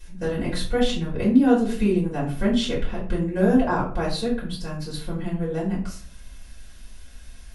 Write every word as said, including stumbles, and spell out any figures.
that an expression of any other feeling than friendship had been lured out by circumstances from Henry Lennox.